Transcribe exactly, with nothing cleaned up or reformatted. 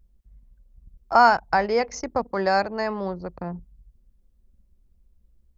а алекси популярная музыка